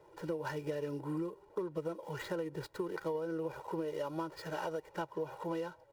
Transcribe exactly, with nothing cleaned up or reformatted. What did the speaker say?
tana waxay gaareen guulo dhul badan oo shalay dastuur iyo qawaaniin lagu xukumay ee maanta sharciyada kitaabka lagu xukumaya